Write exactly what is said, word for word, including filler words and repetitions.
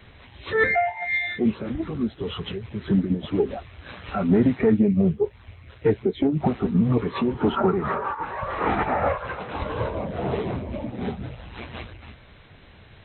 Un saludo nuestros oyentes en Venezuela, América y el mundo. Estación cuatro mil novecientos cuarenta.